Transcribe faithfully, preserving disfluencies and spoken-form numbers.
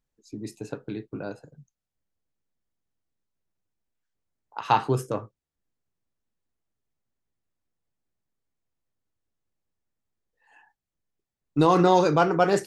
Si viste esa película. O sea, ajá, justo. No, no, van, van a